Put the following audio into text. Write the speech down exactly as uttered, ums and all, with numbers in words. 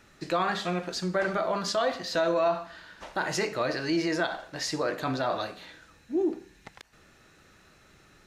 To garnish, I'm going to put some bread and butter on the side. So uh, that is it, guys. As easy as that. Let's see what it comes out like. Woo!